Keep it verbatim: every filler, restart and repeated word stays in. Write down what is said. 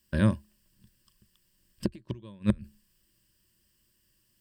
특히 구르가오는